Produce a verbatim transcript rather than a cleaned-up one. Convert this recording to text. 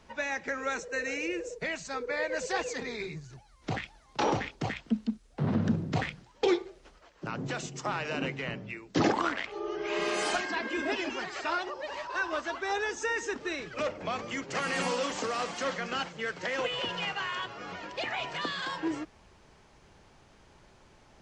Back and rest at ease. Here's some bare necessities. Now just try that again, you. What's that you hit him with, son? That was a bare necessity. Look, Monk, you turn him loose or I'll jerk a knot in your tail. We give up. Here he comes.